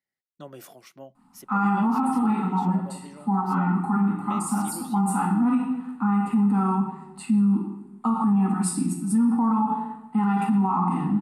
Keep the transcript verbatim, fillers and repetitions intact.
Non mais franchement, c'est pas I also have to wait a moment for my recording to process. Once I'm ready, I can go to Oakland University's Zoom portal and I can log in.